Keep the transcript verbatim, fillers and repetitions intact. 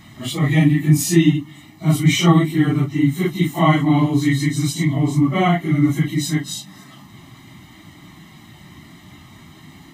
So again, you can see, as we show it here, that the fifty-five models use existing holes in the back, and then the fifty-six